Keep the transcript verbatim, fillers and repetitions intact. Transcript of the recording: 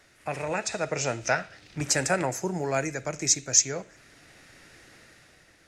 El relat s'ha de presentar mitjançant el formulari de participació